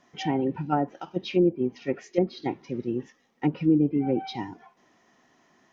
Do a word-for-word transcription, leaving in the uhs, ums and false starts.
Training provides opportunities for extension activities and community reach out.